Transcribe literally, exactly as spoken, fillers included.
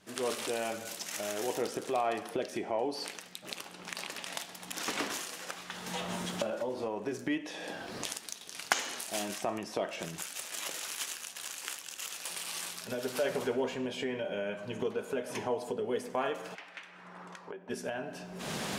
We got the uh, water supply flexi hose. Uh, also this bit and some instruction. And at the back of the washing machine uh, you've got the flexi hose for the waste pipe with this end.